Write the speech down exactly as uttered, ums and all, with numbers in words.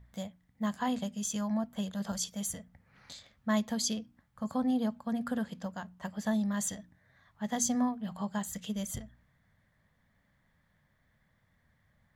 って長い歴史を持っている都市です。毎年、ここに旅行に来る人がたくさんいます。私も旅行が好きです。